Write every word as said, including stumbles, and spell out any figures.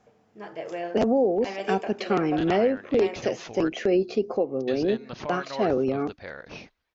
There was, at the time, no pre-existing treaty covering that area.